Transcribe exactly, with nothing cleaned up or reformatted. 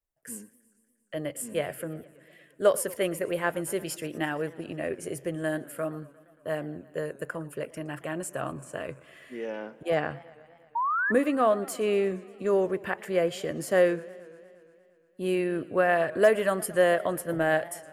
Mm. And it's, Mm. yeah, from lots of things that we have in Civvy Street now, we've, you know, it's, it's been learnt from um, the, the conflict in Afghanistan. So, Yeah. yeah. Moving on to your repatriation. So you were loaded onto the onto the M E R T.